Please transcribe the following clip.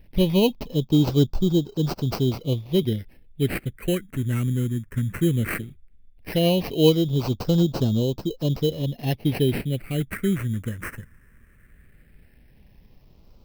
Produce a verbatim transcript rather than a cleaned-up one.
provoked at these repeated instances of vigor, which the court denominated contumacy. Charles ordered his Attorney General to enter an accusation of high treason against him.